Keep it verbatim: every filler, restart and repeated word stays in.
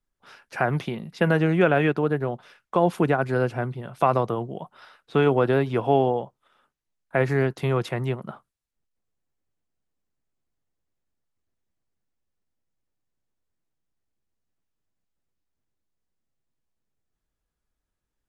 产品，现在就是越来越多这种高附加值的产品发到德国，所以我觉得以后还是挺有前景的。